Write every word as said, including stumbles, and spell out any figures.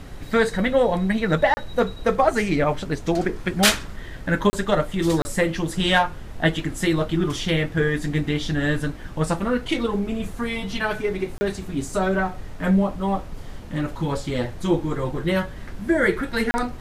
first come in, oh, I'm hearing the, the, the buzzer here. I'll shut this door a bit, bit more. And of course, they've got a few little essentials here. As you can see, like your little shampoos and conditioners and all stuff. Another cute little mini fridge, you know, if you ever get thirsty for your soda and whatnot. And of course, yeah, it's all good, all good. Now, very quickly, Helen,